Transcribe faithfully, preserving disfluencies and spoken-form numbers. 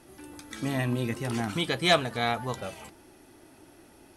แม่มีกระเทียมน้ำมีกระเทียมแล้วก็บวกกับ